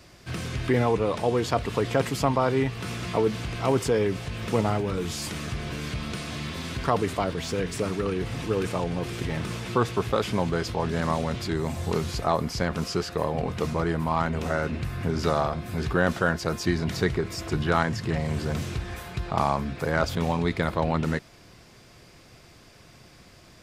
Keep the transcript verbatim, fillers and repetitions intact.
being able to always have to play catch with somebody, I would I would say when I was probably five or six, I really, really fell in love with the game. First professional baseball game I went to was out in San Francisco. I went with a buddy of mine who had his uh, his grandparents had season tickets to Giants games, and um, they asked me one weekend if I wanted to make